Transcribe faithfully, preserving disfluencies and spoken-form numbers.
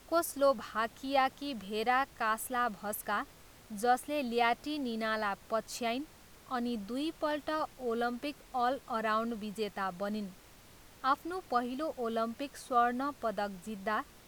चेकोस्लोभाकियाकी vera Caslavska, जसले ल्याटिनिनालाई पछ्याइन् अनि दुईपल्ट ओलम्पिक अलअराउन्ड विजेता बनिन्, आफ्नो पहिलो ओलम्पिक स्वर्ण पदक जित्दा